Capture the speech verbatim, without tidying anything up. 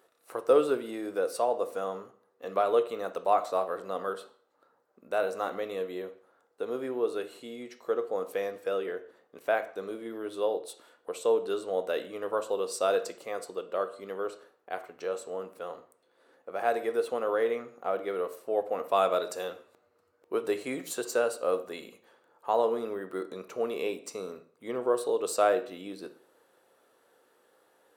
For those of you that saw the film, and by looking at the box office numbers, that is not many of you, the movie was a huge critical and fan failure. In fact, the movie results were so dismal that Universal decided to cancel the Dark Universe after just one film. If I had to give this one a rating, I would give it a four point five out of ten. With the huge success of the Halloween reboot in twenty eighteen, Universal decided to use it